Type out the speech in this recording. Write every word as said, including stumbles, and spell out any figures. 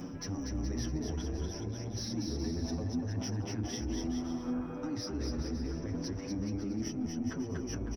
Time this waters remain sealed in its unnatural juices, isolated from the effects of human pollution and corruption.